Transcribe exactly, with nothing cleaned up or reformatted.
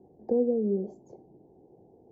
кто я есть.